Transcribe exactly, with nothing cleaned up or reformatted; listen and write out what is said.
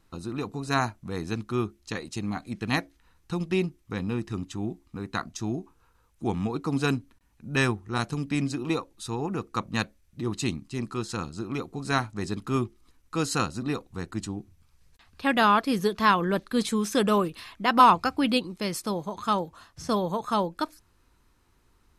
ở dữ liệu quốc gia về dân cư chạy trên mạng Internet, thông tin về nơi thường trú, nơi tạm trú của mỗi công dân đều là thông tin dữ liệu số được cập nhật, điều chỉnh trên cơ sở dữ liệu quốc gia về dân cư, cơ sở dữ liệu về cư trú. Theo đó, thì dự thảo luật cư trú sửa đổi đã bỏ các quy định về sổ hộ khẩu, sổ hộ khẩu cấp